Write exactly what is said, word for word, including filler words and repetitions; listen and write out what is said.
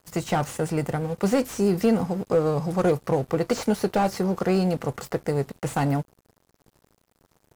зустрічався з лідерами опозиції, він говорив про політичну ситуацію в Україні, про перспективи підписання